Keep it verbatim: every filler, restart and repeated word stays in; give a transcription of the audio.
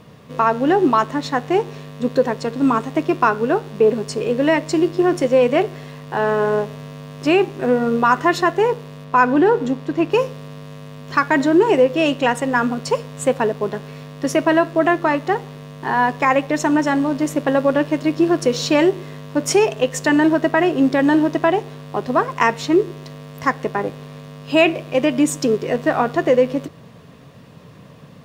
পাগুলো মাথার সাথে যুক্ত থাকছে, অর্থাৎ মাথা থেকে পাগুলো বের হচ্ছে। এগুলো অ্যাকচুয়ালি কি হচ্ছে যে এদের যে মাথার সাথে পাগুলো যুক্ত থেকে থাকার জন্য এদেরকে এই ক্লাসের নাম হচ্ছে সেফালোপোডা। তো সেফালোপোডার কয়েকটা ক্যারেক্টার্স আমরা জানবো যে সেফালোপোডার ক্ষেত্রে কি হচ্ছে, শেল হচ্ছে এক্সটার্নাল হতে পারে, ইন্টারনাল হতে পারে অথবা অ্যাবসেন্ট থাকতে পারে। হেড এদের ডিস্টিংক্ট, অর্থাৎ এদের ক্ষেত্রে